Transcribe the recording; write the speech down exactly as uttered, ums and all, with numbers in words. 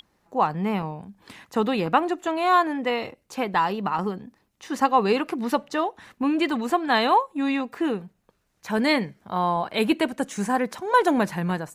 왔네요. 저도 예방접종해야 하는데 제 나이 마흔. 주사가 왜 이렇게 무섭죠? 뭉디도 무섭나요? 유유크. 저는 어, 아기 때부터 주사를 정말 정말 잘 맞았어요.